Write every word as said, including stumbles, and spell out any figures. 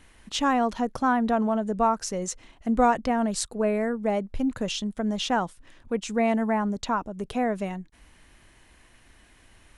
A child had climbed on one of the boxes and brought down a square red pincushion from the shelf, which ran around the top of the caravan.